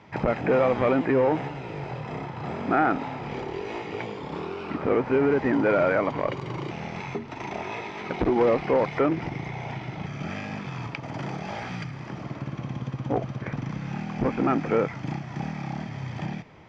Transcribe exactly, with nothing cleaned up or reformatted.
Experter i alla fall inte jag. Men vi tar oss över ett hinder där i alla fall. Jag provar jag starten. Och kompartimentrör.